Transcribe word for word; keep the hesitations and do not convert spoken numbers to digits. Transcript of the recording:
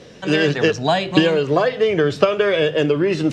There, there was lightning. There was lightning, there was thunder, and, and the reason